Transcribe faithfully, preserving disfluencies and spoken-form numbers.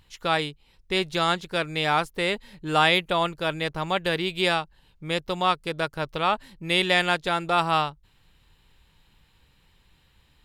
शकाई ते जांच करने आस्तै लाइट ऑन करने थमां डरी गेआ। में धमाके दा खतरा नेईं लैना चांह्‌दा हा।